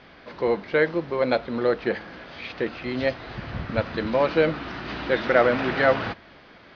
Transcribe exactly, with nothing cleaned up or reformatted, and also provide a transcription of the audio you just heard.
Koło brzegu, byłem na tym locie w Szczecinie, nad tym morzem, też brałem udział.